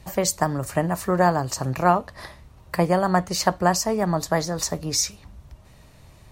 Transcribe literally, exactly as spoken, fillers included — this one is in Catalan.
Festa amb l'ofrena floral al Sant Roc, que hi ha a la mateixa plaça i amb els balls del seguici.